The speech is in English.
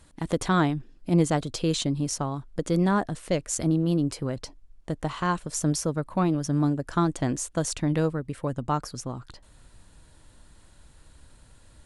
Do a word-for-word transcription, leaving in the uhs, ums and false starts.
At the time, in his agitation he saw, but did not affix any meaning to it, that the half of some silver coin was among the contents thus turned over before the box was locked.